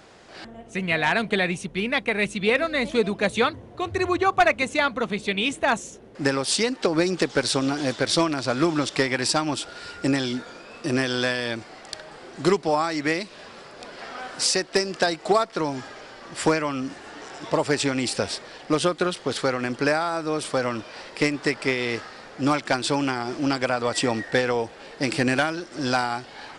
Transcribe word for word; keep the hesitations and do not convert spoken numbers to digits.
Señalaron que la disciplina que recibieron en su educación contribuyó para que sean profesionistas. De los ciento veinte persona, eh, personas, alumnos que egresamos en el, en el eh, grupo A y B, setenta y cuatro fueron profesionistas. Los otros pues fueron empleados, fueron gente que no alcanzó una, una graduación, pero en general la,